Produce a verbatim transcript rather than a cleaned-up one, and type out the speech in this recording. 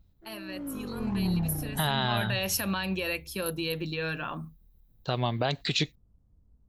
Evet, yılın belli bir süresinde orada Ha, yaşaman gerekiyor diye biliyorum. tamam ben küçük